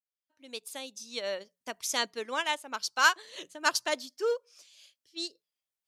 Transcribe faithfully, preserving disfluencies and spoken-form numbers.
Le médecin il dit: «Heu, tu as poussé un peu loin là, ça marche pas, ça marche pas du tout». Puis